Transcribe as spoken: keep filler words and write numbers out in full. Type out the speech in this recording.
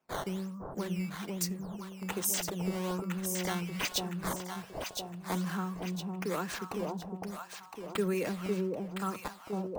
When you had to kiss the wrong stage, and how do I forget? Do we ever up?